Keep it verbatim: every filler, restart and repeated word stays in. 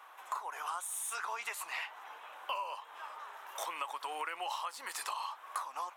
これはすごいですね。ああ、こんなこと俺も初めてだ。この